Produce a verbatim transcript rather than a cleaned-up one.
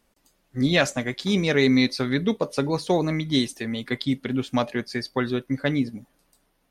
Неясно, какие меры имеются в виду под согласованными действиями и какие предусматривается использовать механизмы.